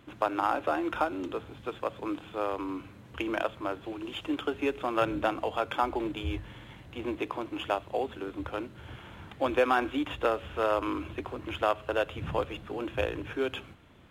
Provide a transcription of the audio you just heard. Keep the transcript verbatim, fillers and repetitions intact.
banal sein kann. Das ist das, was uns ähm, primär erstmal so nicht interessiert, sondern dann auch Erkrankungen, die diesen Sekundenschlaf auslösen können. Und wenn man sieht, dass ähm, Sekundenschlaf relativ häufig zu Unfällen führt,